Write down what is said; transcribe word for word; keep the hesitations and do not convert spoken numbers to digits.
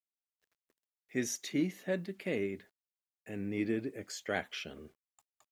His teeth had decayed and needed extraction.